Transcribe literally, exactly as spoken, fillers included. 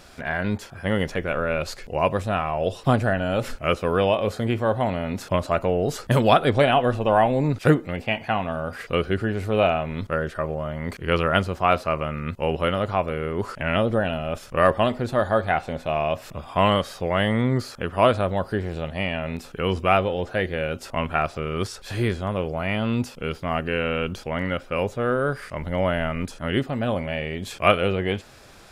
And I think we can take that risk. Outburst now. Fine Trainers. That's a real stinky for opponents. Opponent cycles. And what? They play an Outburst of their own? Shoot, and we can't counter. So two creatures for them. Very troubling. Because they're ends with five seven. We'll play another Kavu. And another Draenith. But our opponent could start hard casting stuff. Opponent swings. They probably have more creatures in hand. Feels bad, but we'll take it. One passes. Jeez, another land. It's not good. Swing the filter. Something a land. And we do play Meddling Mage. But there's a good